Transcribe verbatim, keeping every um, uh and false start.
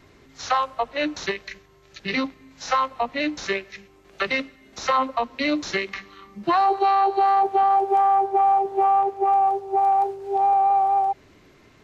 Sound of music. You. Sound of music. The deep sound of music. Wow, wow, wow, wow, wow, wow, wow, wow, wow, wow.